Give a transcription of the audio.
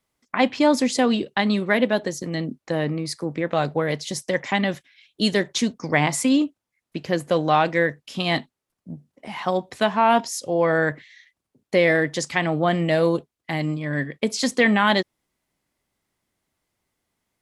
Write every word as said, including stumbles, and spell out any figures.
I P Ls are so, you, and you write about this in the, the New School Beer blog, where it's just, they're kind of either too grassy because the lager can't help the hops, or they're just kind of one note and you're, it's just, they're not as